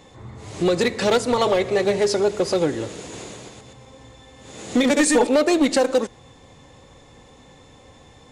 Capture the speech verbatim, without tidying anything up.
मंजरी खरंच मला माहित नाही ग हे सगळं कसं घडलं. मी कधी स्वप्नातही विचार करू